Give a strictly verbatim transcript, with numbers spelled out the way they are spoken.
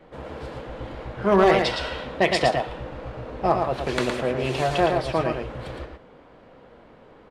Alright, next step. Oh, that's been in the frame the entire time, that's funny.